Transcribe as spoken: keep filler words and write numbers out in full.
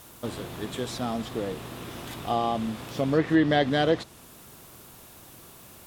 It just sounds great. Um, so Mercury Magnetics.